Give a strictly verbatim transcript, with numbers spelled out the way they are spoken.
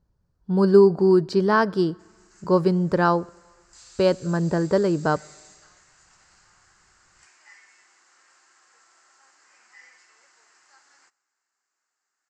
ꯃꯨꯂꯨꯒꯨ ꯖꯤꯂꯥꯒꯤ ꯒꯣꯕꯤꯟꯗꯔꯥꯎꯄꯦꯠ ꯃꯟꯗꯜꯗ ꯂꯩꯕ